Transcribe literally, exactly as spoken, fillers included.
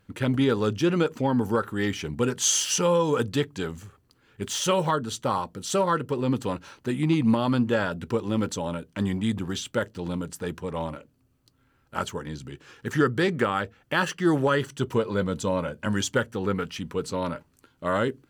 can be a legitimate form of recreation, but it's so addictive. It's so hard to stop. It's so hard to put limits on it that you need mom and dad to put limits on it, and you need to respect the limits they put on it. That's where it needs to be. If you're a big guy, ask your wife to put limits on it and respect the limits she puts on it. All right?